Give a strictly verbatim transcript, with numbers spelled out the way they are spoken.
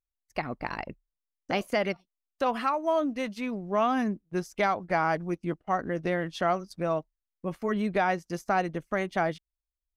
Scout Guide. I said, if So how long did you run the Scout Guide with your partner there in Charlottesville before you guys decided to franchise?